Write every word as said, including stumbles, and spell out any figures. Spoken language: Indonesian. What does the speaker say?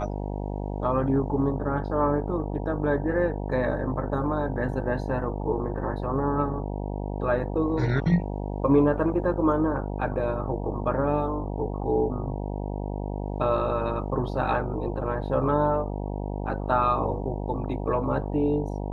Kalau di hukum internasional itu kita belajar kayak yang pertama dasar-dasar hukum internasional. Setelah itu hmm. peminatan kita kemana? Ada hukum perang, hukum uh, perusahaan internasional, atau hukum diplomatis.